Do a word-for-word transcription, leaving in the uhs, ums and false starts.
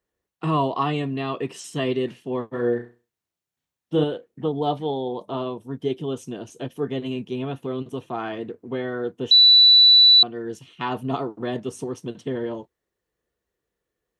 Oh, I am now excited for the the level of ridiculousness if we're getting a Game of Thronesified where the showrunners have not read the source material.